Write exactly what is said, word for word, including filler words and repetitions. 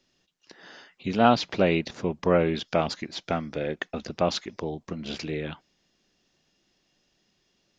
He last played for Brose Baskets Bamberg of the Basketball Bundesliga.